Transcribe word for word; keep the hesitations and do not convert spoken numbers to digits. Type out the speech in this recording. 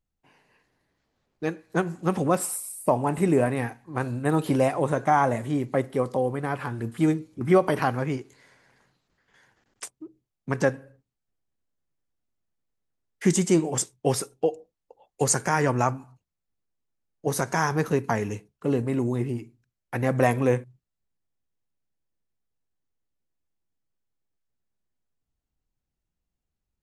งั้นงั้นงั้นผมว่าสองวันที่เหลือเนี่ยมันไม่ต้องคิดแล้วโอซาก้าแหละพี่ไปเกียวโตไม่น่าทันหรือพี่หรือพี่ว่าไปทันวะพี่มันจะคือจริงๆโอโอโอโอซาก้ายอมรับโอซาก้าไม่เคยไปเลยก็เลยไม่รู้ไงพี่อันเนี้ยแบงค์เลย